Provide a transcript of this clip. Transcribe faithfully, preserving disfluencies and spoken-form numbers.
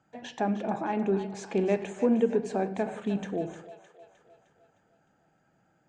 Stammt auch ein durch Skelettfunde bezeugter Friedhof.